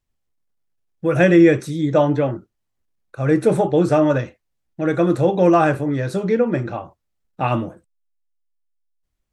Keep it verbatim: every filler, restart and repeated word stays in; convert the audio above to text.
活喺你嘅旨意當中，求你祝福保守我哋，我哋咁樣禱告啦，係奉耶穌基督名求，阿門。